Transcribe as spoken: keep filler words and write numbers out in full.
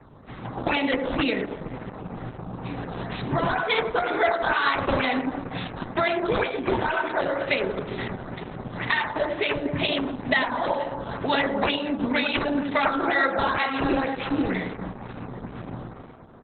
and a tear. Sprouted from her eye and sprinted down her face. At the same pace that was being breathed from her body, a tear.